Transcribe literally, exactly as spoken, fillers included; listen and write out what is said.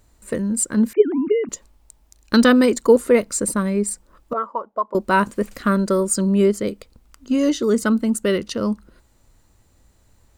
and feeling good. And I might go for exercise or a hot bubble bath with candles and music, usually something spiritual.